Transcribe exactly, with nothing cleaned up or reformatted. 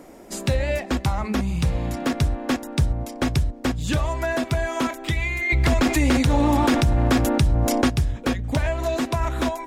Stay a mí. Yo me veo aquí contigo. Recuerdos bajo